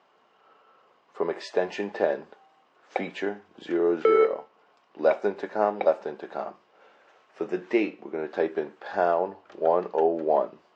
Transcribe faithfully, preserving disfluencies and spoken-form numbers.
From extension ten, feature zero zero, left intercom, left intercom. For the date, we're going to type in pound one oh one.